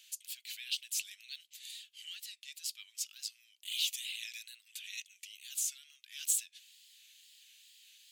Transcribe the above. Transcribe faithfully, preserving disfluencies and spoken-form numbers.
für Querschnittslähmungen. Heute geht es bei uns also um echte Heldinnen und Helden, die Ärztinnen und Ärzte.